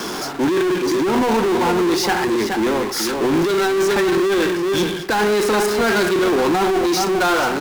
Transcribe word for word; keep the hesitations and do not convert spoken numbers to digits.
우리를 부려먹으려고 하는 것이 아니고요. 온전한 삶을 이 땅에서 살아가기를 원하고 계신다라는